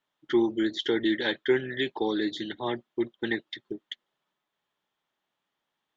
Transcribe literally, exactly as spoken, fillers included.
Trowbridge studied at Trinity College in Hartford, Connecticut.